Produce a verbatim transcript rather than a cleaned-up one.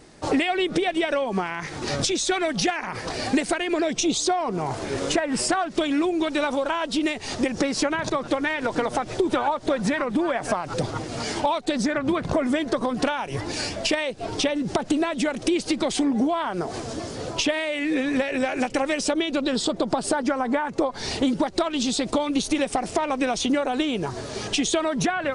Le Olimpiadi a Roma ci sono già, le faremo noi, ci sono, c'è il salto in lungo della voragine del pensionato Ottonello che lo fa tutto, otto e zero due ha fatto, otto e zero due col vento contrario, c'è il pattinaggio artistico sul guano, c'è l'attraversamento del sottopassaggio allagato in quattordici secondi stile farfalla della signora Lina, ci sono già le